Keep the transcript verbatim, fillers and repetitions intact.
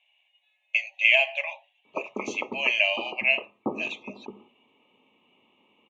En teatro participó en la obra "Las mujeres".